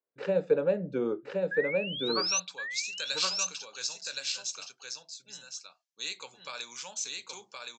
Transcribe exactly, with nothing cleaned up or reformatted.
Crée un phénomène de... Crée un phénomène de... J'ai pas besoin de toi. Du style, t'as de la chance que je te présente, t'as de la chance que je te présente ce business-là. Vous voyez, quand vous parlez aux gens, c'est plutôt... Quand vous parlez aux